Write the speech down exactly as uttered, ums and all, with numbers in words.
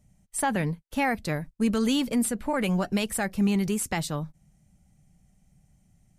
Southern, character, we believe in supporting what makes our community special.